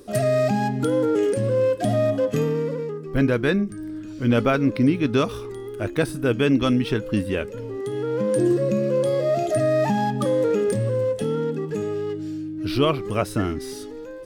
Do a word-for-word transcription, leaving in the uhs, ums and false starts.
Ben da ben, un abaden knige d'or, a kaset da ben gant Michel Priziak. Georges Brassens.